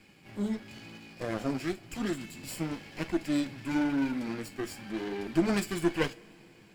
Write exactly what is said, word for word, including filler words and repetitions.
où euh, ranger tous les outils. Ils sont à côté de mon espèce de, de, mon espèce de plaque